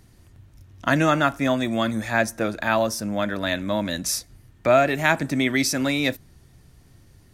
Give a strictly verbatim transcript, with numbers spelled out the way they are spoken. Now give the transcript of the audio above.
I know I'm not the only one who has those Alice in Wonderland moments, but it happened to me recently.